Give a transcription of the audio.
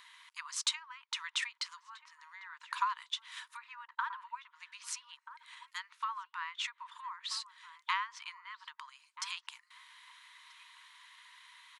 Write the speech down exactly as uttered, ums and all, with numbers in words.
It was too late to retreat to the woods in the rear of the cottage, for he would unavoidably be seen, then followed by a troop of horse, as inevitably taken.